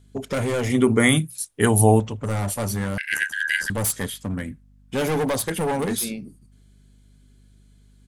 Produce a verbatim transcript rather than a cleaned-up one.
O que está reagindo bem, eu volto para fazer a- esse basquete também. Já jogou basquete alguma vez? Sim.